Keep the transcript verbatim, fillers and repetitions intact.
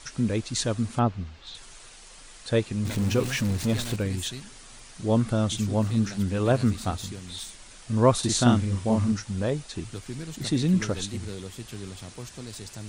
one hundred eighty-seven fathoms, taken in conjunction with yesterday's one thousand one hundred eleven fathoms, and Rossi's sand of one hundred eighty. This is interesting.